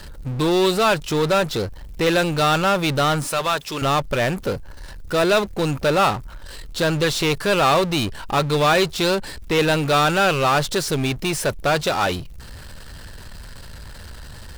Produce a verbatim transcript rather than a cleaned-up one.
दो ज्हार चौदां च तेलंगाना विधानसभा चुनांऽ परैंत्त कलवकुंतला चंद्रशेखर राव दी अगुआई च तेलंगाना राश्ट्र समिति सत्ता च आई।